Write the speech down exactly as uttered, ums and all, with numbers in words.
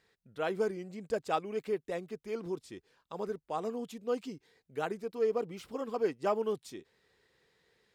Driver ইঞ্জিনটা চালু রেখে ট্যাঙ্কে তেল ভরছে। আমাদের পালানো উচিত নয় কি? গাড়িতে তো এবার বিস্ফোরণ হবে যা মনে হচ্ছে।